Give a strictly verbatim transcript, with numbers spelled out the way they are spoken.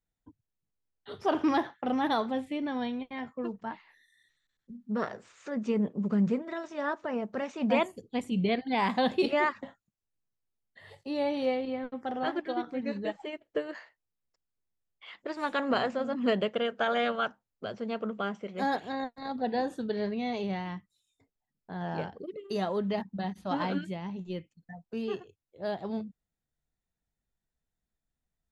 Pernah, pernah apa sih namanya? Aku lupa. Bakso gen bukan jenderal siapa ya? Presiden? Pres- presiden ya. Iya, Iya, iya, iya. Pernah aku tuh dulu aku juga juga. ke situ. Terus makan bakso Mm-mm. sambil ada kereta lewat. Baksonya penuh pasir deh. Eh, eh, padahal sebenarnya ya, eh, Ya udah. ya udah bakso Heeh. aja gitu. Tapi eh,